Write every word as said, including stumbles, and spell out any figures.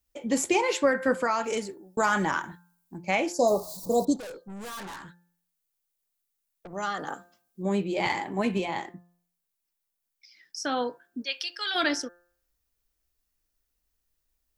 The Spanish word for frog is rana. Okay, so repite, rana. Rana. Muy bien, muy bien. So, ¿de qué color es?